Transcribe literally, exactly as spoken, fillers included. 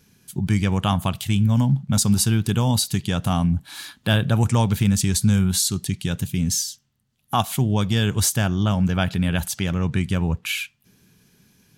och bygga vårt anfall kring honom. Men som det ser ut idag så tycker jag att han, där, där vårt lag befinner sig just nu, så tycker jag att det finns ja, frågor att ställa om det verkligen är rätt spelare att bygga vårt